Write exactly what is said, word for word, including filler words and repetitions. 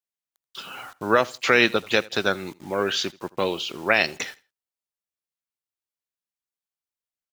Rough Trade objected and Morrissey proposed rank.